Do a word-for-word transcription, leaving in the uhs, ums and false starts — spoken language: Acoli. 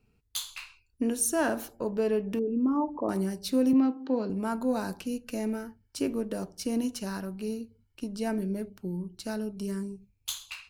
Nusaf obedo dul ma okonyo acholi mapol ma gua ki i kema ci gudok cen ï carogi ki jami me pur calo dyangi.